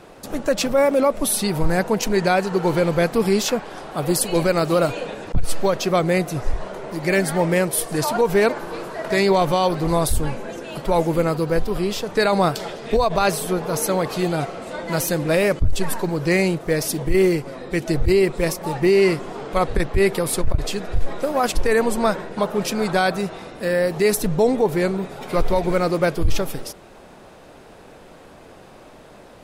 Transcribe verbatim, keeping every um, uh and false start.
A expectativa é a melhor possível, né? A continuidade do governo Beto Richa, a vice-governadora participou ativamente de grandes momentos desse governo, tem o aval do nosso atual governador Beto Richa, terá uma boa base de sustentação aqui na, na Assembleia, partidos como o D E M, P S B, P T B, P S D B, o próprio P P, que é o seu partido. Então eu acho que teremos uma, uma continuidade é, deste bom governo que o atual governador Beto Richa fez.